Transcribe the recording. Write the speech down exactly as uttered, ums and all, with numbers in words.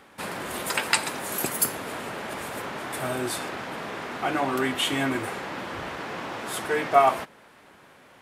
because I normally reach in and scrape out